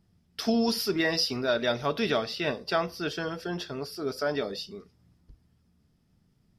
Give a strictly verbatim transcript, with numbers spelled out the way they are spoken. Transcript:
凸四边形的两条对角线将自身分成四个三角形。